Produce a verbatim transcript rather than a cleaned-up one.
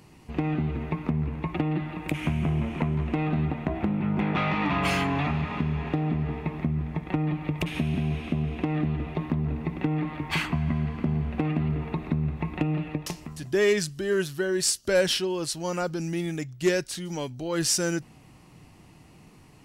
Today's beer is very special. It's one I've been meaning to get to. My boy sent it